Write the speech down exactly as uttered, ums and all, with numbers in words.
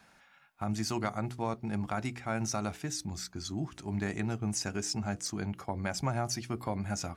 haben sie sogar Antworten im radikalen Salafismus gesucht, um der inneren Zerrissenheit zu entkommen. Erstmal herzlich willkommen, Herr Safar.